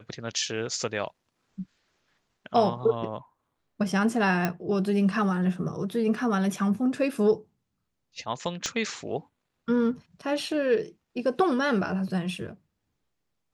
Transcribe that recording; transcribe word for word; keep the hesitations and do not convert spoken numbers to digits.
不停的吃饲料，然哦，后我想起来，我最近看完了什么？我最近看完了《强风吹拂》。强风吹拂。嗯，它是一个动漫吧，它算是。